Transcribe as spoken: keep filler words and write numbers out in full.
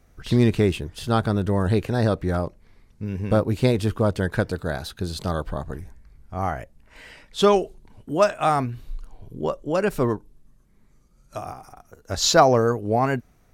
communication. Just knock on the door and, hey, can I help you out? Mm-hmm. But we can't just go out there and cut the grass because it's not our property. All right. So what um what what if a uh, a seller wanted